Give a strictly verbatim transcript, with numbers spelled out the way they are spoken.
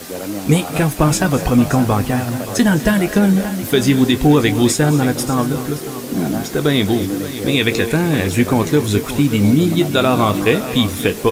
Mais quand vous pensez à votre premier compte bancaire, tu sais, dans le temps à l'école, vous faisiez vos dépôts avec vos scènes dans la petite enveloppe. C'était bien beau. Mais avec le temps, ce vieux compte-là vous a coûté des milliers de dollars en frais, puis vous ne faites pas